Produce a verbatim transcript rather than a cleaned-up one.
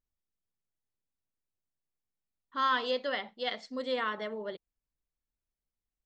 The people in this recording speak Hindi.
हाँ ये तो है, यस मुझे याद है वो वाली।